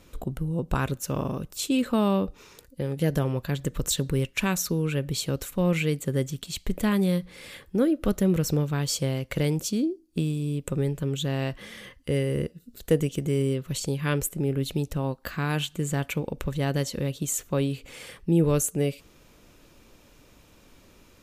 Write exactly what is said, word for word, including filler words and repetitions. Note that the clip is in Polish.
Było bardzo cicho, wiadomo, każdy potrzebuje czasu, żeby się otworzyć, zadać jakieś pytanie, no i potem rozmowa się kręci i pamiętam, że y, wtedy, kiedy właśnie jechałam z tymi ludźmi, to każdy zaczął opowiadać o jakichś swoich miłosnych